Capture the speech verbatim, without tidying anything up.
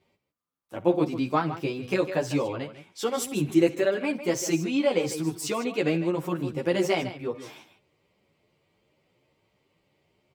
tra poco ti dico anche in che occasione, sono spinti letteralmente a seguire le istruzioni che vengono fornite. Per esempio,